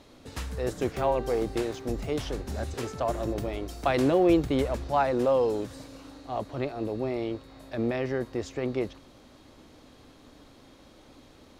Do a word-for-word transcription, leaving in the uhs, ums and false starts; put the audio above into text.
is to calibrate the instrumentation that's installed on the wing. By knowing the applied loads uh, putting on the wing and measure the stringage